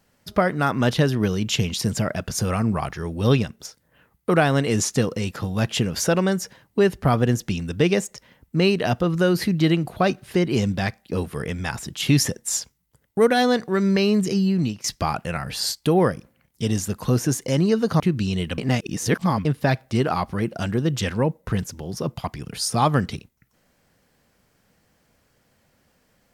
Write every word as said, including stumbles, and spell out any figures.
most part, not much has really changed since our episode on Roger Williams. Rhode Island is still a collection of settlements, with Providence being the biggest, made up of those who didn't quite fit in back over in Massachusetts. Rhode Island remains a unique spot in our story. It is the closest any of the colonies to being a sitcom, in fact did operate under the general principles of popular sovereignty.